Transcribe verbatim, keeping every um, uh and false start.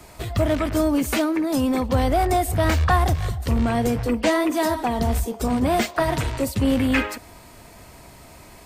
Corre por tu visión y no pueden escapar. Fuma de tu ganja para así conectar tu espíritu.